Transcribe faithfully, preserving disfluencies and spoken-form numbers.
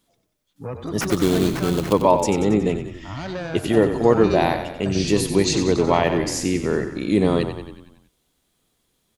This could be anything in the football team, anything. If you're a quarterback and you just wish you were the wide receiver, you know, it,